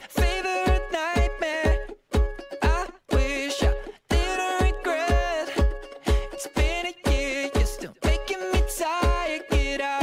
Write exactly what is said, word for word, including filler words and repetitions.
favorite nightmare. I wish I didn't regret. It's been a year, you're still making me tired. Get out.